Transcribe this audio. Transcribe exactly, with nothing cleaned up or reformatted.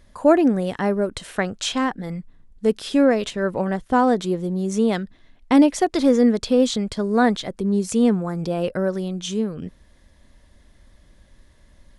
Accordingly, I wrote to Frank Chapman, the curator of ornithology of the museum, and accepted his invitation to lunch at the museum one day early in June.